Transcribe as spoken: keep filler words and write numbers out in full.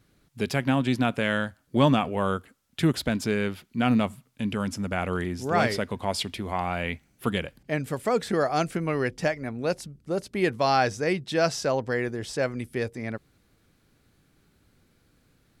The technology's not there, will not work, too expensive, not enough endurance in the batteries, right. The life cycle costs are too high. Forget it. And for folks who are unfamiliar with Tecnam, let's let's be advised they just celebrated their seventy-fifth anniversary.